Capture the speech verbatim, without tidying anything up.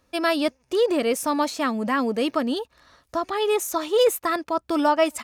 मा यति धेरै समस्या हुँदाहुँदै पनि तपाईँले सही स्थान पत्तो लगाइछाड्नुभयो!